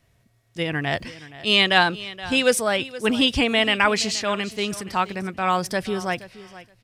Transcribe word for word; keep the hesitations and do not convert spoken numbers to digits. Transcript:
The internet. the internet. And, um, and um, he was like, he was when like, he came in and I was just showing him things and talking to him about all this stuff, he was like,